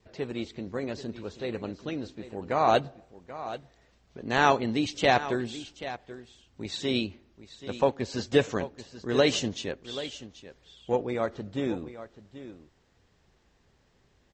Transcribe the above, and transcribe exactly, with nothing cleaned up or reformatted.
activities can bring us into a state of uncleanness before God. But now in these chapters, we see the focus is different. Relationships. What we are to do.